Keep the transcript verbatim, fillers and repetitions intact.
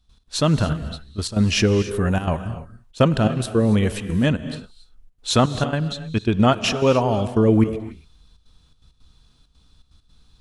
Sometimes the sun showed for an hour, sometimes for only a few minutes. Sometimes it did not show at all for a week.